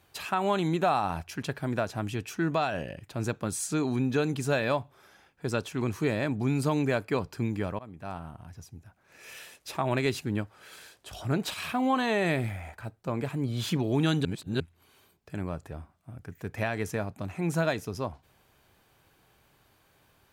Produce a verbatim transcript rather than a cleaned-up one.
창원입니다. 출첵합니다. 잠시 후 출발. 전세버스 운전기사예요. 회사 출근 후에 문성대학교 등교하러 갑니다. 하셨습니다. 창원에 계시군요. 저는 창원에 갔던 게 한 이십오 년 전 되는 것 같아요. 그때 대학에서 어떤 행사가 있어서